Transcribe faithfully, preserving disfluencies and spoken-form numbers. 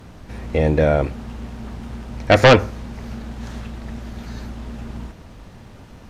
and um, have fun.